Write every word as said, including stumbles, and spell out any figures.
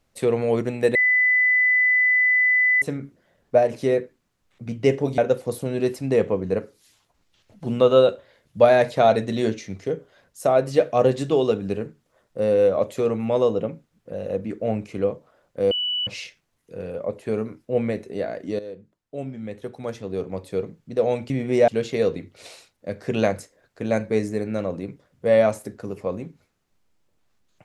atıyorum o ürünleri üretim, belki bir depo gibi yerde fason üretim de yapabilirim. Bunda da bayağı kâr ediliyor çünkü. Sadece aracı da olabilirim. Ee, atıyorum mal alırım. Ee, bir on kilo. Ee, kumaş. Ee, atıyorum on metre ya, ya on bin metre kumaş alıyorum atıyorum. Bir de on gibi bir kilo şey alayım. Ee, kırlent. Kırlent bezlerinden alayım. Veya yastık kılıfı alayım.